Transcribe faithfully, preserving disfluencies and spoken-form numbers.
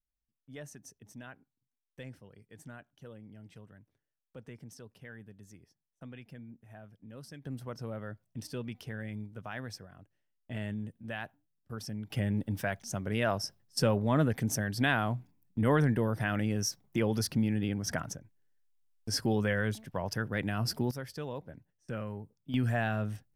yes, it's it's not, thankfully, it's not killing young children, but they can still carry the disease. Somebody can have no symptoms whatsoever and still be carrying the virus around. And that person can infect somebody else. So one of the concerns now, Northern Door County is the oldest community in Wisconsin. The school there is Gibraltar. Right now, schools are still open. So you have